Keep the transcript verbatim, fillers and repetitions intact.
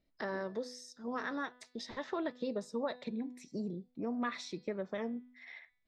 آه بص، هو انا مش عارفه اقول لك ايه، بس هو كان يوم تقيل، يوم محشي كده، فاهم؟